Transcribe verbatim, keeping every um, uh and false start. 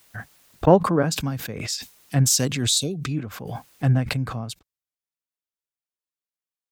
Paul caressed my face and said, "You're so beautiful, and that can cause